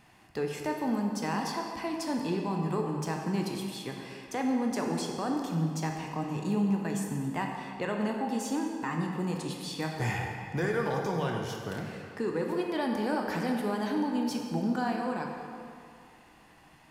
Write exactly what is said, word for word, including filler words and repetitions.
또 휴대폰 문자 샵 팔공공일 번으로 문자 보내주십시오. 짧은 문자 오십 원, 긴 문자 백 원의 이용료가 있습니다. 여러분의 호기심 많이 보내주십시오. 네, 내일은 어떤 거 알려주실 거예요? 그 외국인들한테요, 가장 좋아하는 한국 음식 뭔가요? 라고